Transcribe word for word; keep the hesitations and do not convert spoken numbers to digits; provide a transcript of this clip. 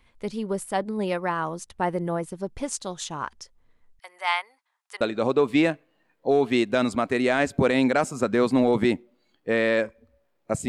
that he was suddenly aroused by the noise of a pistol shot. And then the... Ali da rodovia, houve danos materiais, porém, graças a Deus, não houve é, assim,